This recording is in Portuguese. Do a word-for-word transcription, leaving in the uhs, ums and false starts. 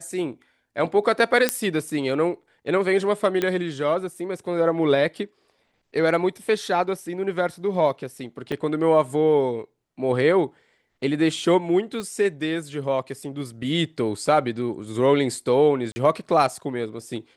assim, é um pouco até parecido, assim. Eu não, eu não venho de uma família religiosa, assim, mas quando eu era moleque, eu era muito fechado, assim, no universo do rock, assim, porque quando meu avô morreu, ele deixou muitos C Ds de rock, assim, dos Beatles, sabe? Do- Dos Rolling Stones, de rock clássico mesmo, assim.